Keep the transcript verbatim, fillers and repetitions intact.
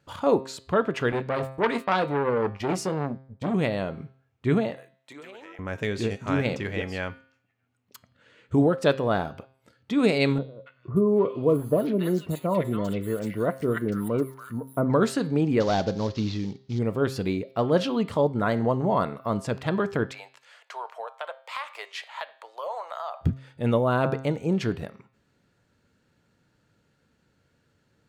hoax perpetrated by forty-five-year-old Jason Duham. Duham? Duham? I think it was Duham, Duham, Duham yes. yeah. Who worked at the lab. Duham, who was then the new technology manager and director of the Immer- Immersive Media Lab at Northeast University, allegedly called nine one one on September thirteenth to report that a package had blown up in the lab and injured him.